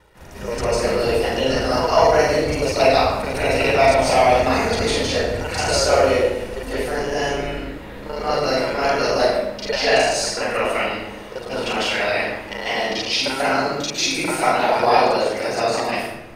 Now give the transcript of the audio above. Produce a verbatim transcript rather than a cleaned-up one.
Of course, I really ended and I'm like, oh, right, it was like, oh, I'm gonna take it back, I'm sorry, my relationship kind of started different than, like, my, like, Jess, my girlfriend, lives in Australia, and she found, she found out who I was because I was on my